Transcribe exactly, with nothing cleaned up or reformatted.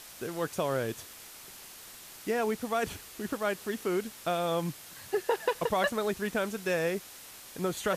it works all right. Yeah, we provide we provide free food, um, approximately three times a day. In those stressful